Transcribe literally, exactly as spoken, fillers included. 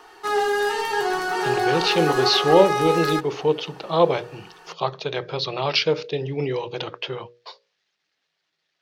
In welchem Ressort würden Sie bevorzugt arbeiten?, fragte der Personalchef den Junior-Redakteur.